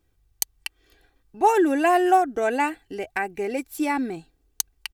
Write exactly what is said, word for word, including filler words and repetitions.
Bɔlula lɔ ɖɔ la le agelétia me.